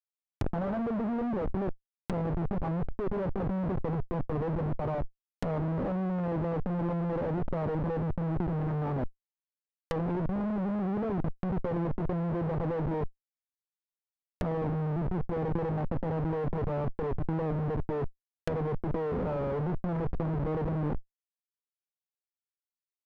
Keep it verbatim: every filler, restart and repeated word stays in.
সমাধান বলতে কি বলবো আসলে মানুষকে পরিষ্কার করবে যেন তারা অন্য সংলগ্নের অধিকার এগুলো না নেয়। এই ধরনের জিনিসগুলো পরবর্তীতে আমাদের দেখা যায় যে ব্রিটিশ বর্গের মাথা চাড়া দিলে বা সেগুলো আমাদেরকে পরবর্তীতে